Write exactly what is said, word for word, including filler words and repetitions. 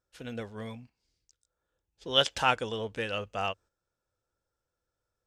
in the room. So let's talk a little bit about